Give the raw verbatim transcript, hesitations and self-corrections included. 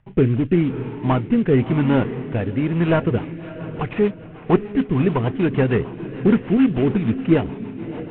പെൺകുട്ടി മദ്യം കഴിക്കുമെന്ന് കരുതിയിരുന്നില്ലാത്തതാ. പക്ഷേ ഒറ്റ തുള്ളി മാറ്റി വെക്കാതെ ഒരു ഫുൾ ബോട്ടിൽ വിസ്കിയാണ്.